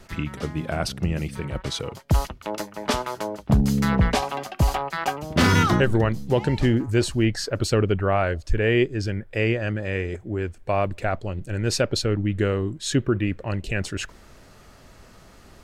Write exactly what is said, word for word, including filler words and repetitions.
peek of the Ask Me Anything episode. Hey everyone, welcome to this week's episode of The Drive. Today is an A M A with Bob Kaplan, and in this episode we go super deep on cancer screening.